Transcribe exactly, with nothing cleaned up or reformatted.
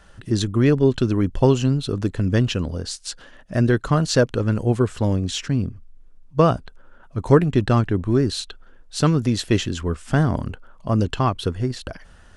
is agreeable to the repulsions of the conventionalists and their concept of an overflowing stream. But, according to Doctor Buist, some of these fishes were found on the tops of haystacks.